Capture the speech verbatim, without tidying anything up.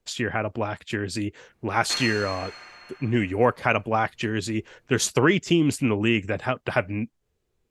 year had a black jersey. Last year, uh, New York had a black jersey. There's three teams in the league that have, have